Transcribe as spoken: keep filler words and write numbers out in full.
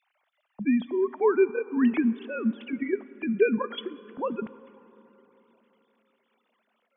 These were recorded at Regent Sound Studio in Denmark Street, London.